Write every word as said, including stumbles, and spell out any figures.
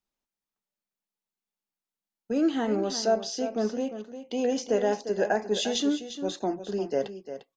Wingham was subsequently delisted after the acquisition was completed.